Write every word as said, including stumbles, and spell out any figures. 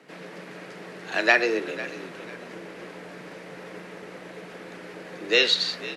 And that is it. This